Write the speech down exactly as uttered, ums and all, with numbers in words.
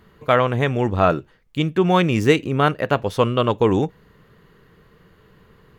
কাৰণেহে মোৰ ভাল, কিন্তু মই নিজে ইমান এটা পচন্দ নকৰোঁ।